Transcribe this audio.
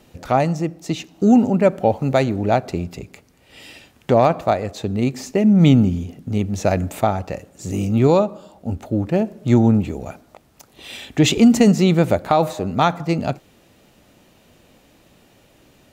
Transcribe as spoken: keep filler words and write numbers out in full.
neunzehnhundertdreiundsiebzig ununterbrochen bei Jola tätig. Dort war er zunächst der Mini, neben seinem Vater Senior und Bruder Junior. Durch intensive Verkaufs- und Marketingaktionen